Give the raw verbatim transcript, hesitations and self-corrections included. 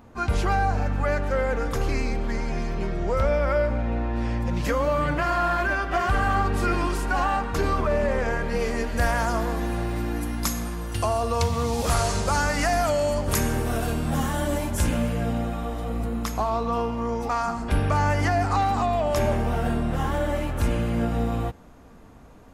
A track record of keeping your word, and you're not about to stop doing it now. All over one by you, all over one by you.